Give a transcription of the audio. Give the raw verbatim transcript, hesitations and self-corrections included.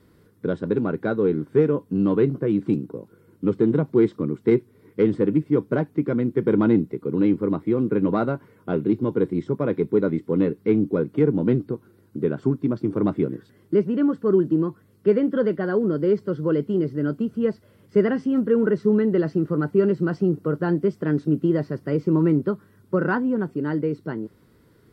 tras haber marcado el cero noventa y cinco. Nos tendrá, pues, con usted en servicio prácticamente permanente, con una información renovada al ritmo preciso para que pueda disponer en cualquier momento de las últimas informaciones. Les diremos, por último, que dentro de cada uno de estos boletines de noticias se dará siempre un resumen de las informaciones más importantes transmitidas hasta ese momento por Radio Nacional de España.